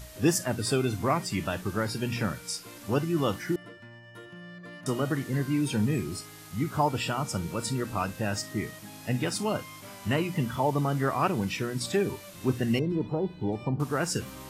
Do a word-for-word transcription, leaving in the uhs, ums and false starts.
This episode is brought to you by Progressive Insurance. Whether you love true celebrity interviews or news, you call the shots on what's in your podcast queue. And guess what? Now you can call them on your auto insurance too, with the Name Your Price tool from Progressive.